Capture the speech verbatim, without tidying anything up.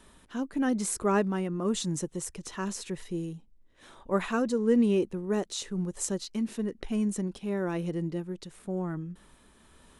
How can I describe my emotions at this catastrophe, or how delineate the wretch whom with such infinite pains and care I had endeavoured to form?